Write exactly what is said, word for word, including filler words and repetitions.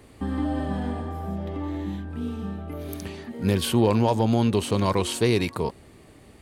Nel suo nuovo mondo sonoro sferico,